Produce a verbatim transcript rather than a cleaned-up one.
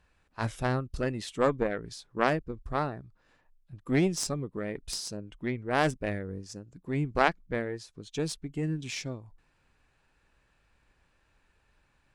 I found plenty strawberries, ripe and prime, and green summer grapes, and green raspberries, and the green blackberries was just beginning to show.